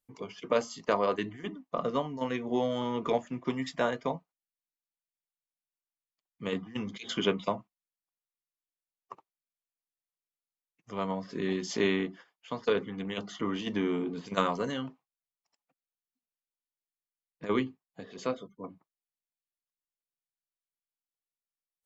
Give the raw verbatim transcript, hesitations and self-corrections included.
Bah, je sais pas si t'as regardé Dune, par exemple, dans les gros grands films connus ces derniers temps. Mais Dune, qu'est-ce que j'aime ça. Vraiment, c'est, c'est, je pense que ça va être l'une des meilleures trilogies de, de ces dernières années, hein. Eh oui, eh, c'est ça surtout, hein.